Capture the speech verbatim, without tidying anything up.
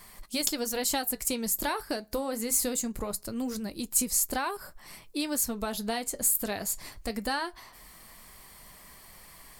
Если возвращаться к теме страха, то здесь все очень просто. Нужно идти в страх и высвобождать стресс. Тогда